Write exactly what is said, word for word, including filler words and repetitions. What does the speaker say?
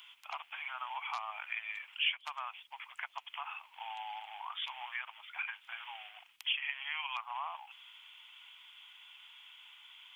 ardaygana waxa shaqadaas qofka ka qabta oo asoo yar maskaxdiisa inuu jiheeyo la rabo